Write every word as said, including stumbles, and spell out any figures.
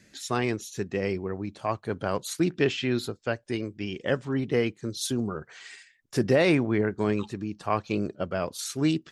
Science Today, where we talk about sleep issues affecting the everyday consumer. Today, we are going to be talking about sleep